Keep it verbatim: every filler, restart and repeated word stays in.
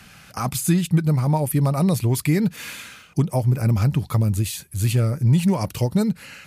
Absicht mit einem Hammer auf jemand anders losgehen. Und auch mit einem Handtuch kann man sich sicher nicht nur abtrocknen.